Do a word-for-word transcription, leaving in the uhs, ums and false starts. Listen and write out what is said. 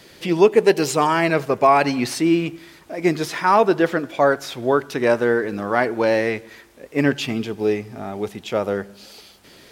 If you look at the design of the body, you see, again, just how the different parts work together in the right way, interchangeably uh, with each other.